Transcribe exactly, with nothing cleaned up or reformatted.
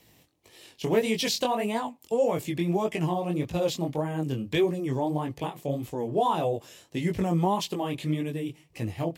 So whether you're just starting out or if you've been working hard on your personal brand and building your online platform for a while, the Youpreneur Mastermind community can help